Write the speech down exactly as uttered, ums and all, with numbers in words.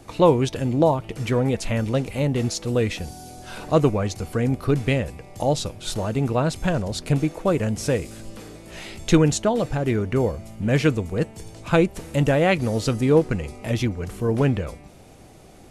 closed and locked during its handling and installation. Otherwise, the frame could bend. Also, sliding glass panels can be quite unsafe. To install a patio door, measure the width, height, and diagonals of the opening as you would for a window.